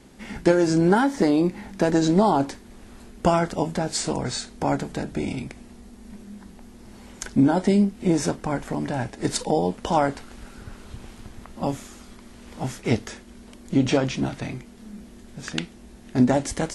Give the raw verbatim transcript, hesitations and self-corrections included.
There is nothing that is not part of that source, part of that being. Nothing is apart from that. It's all part of, of it. You judge nothing. You see? And that's, that's